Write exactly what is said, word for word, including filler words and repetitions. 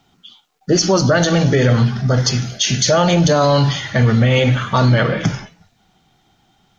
This was Benjamin Beetham, but she turned him down and remained unmarried.